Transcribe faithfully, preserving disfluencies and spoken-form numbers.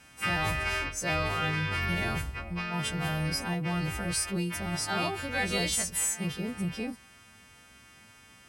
So, so I'm, you know, washing those. I won the first squeeze last week. Oh, congratulations. Thank you, thank you.